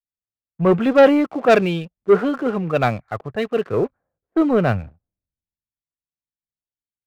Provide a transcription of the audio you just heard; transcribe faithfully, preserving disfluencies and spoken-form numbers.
मोब्लिबारि कुकारनि गोहो गोहोम गोनां आखुथायफोरखौ सोमोनाङो।